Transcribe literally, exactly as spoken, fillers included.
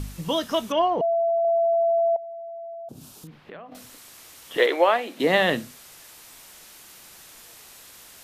Bullet Club Gold! Jay White, yeah.